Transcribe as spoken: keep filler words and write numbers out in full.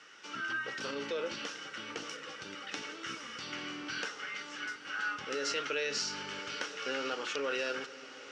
los productores. La idea siempre es tener la mayor variedad de